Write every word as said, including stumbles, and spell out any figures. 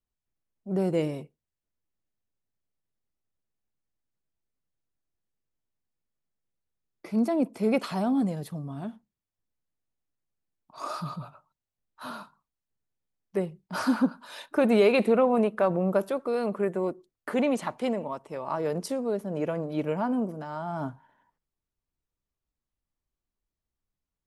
네네. 굉장히 되게 다양하네요, 정말. 네. 그래도 얘기 들어보니까 뭔가 조금 그래도 그림이 잡히는 것 같아요. 아, 연출부에서는 이런 일을 하는구나.